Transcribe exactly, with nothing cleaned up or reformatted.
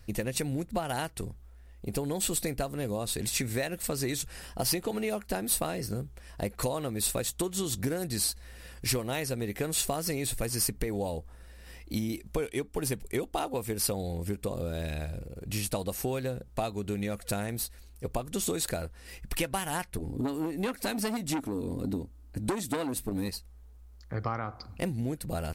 A internet é muito barato. Então não sustentava o negócio. Eles tiveram que fazer isso, assim como o New York Times faz, né? A Economist faz, todos os grandes jornais americanos fazem isso, faz esse paywall. E eu, por exemplo, eu pago a versão virtual, é, digital da Folha, pago do New York Times, eu pago dos dois, cara. Porque é barato. O New York Times é ridículo, Edu. É dois dólares por mês. É barato. É muito barato.